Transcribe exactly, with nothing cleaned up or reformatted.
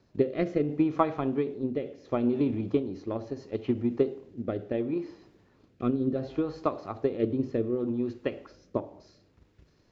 The S and P five hundred index finally regained its losses attributed by tariffs on industrial stocks after adding several new tech stocks.